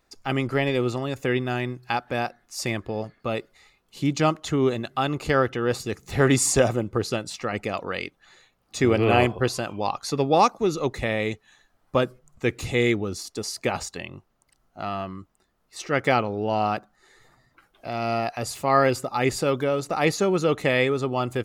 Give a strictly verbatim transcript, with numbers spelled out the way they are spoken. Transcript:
I mean, granted, it was only a thirty-nine at-bat sample, but he jumped to an uncharacteristic thirty-seven percent strikeout rate to a Ugh. nine percent walk. So the walk was okay, but the K was disgusting. Um, he struck out a lot. Uh, as far as the I S O goes, the I S O was okay. It was a one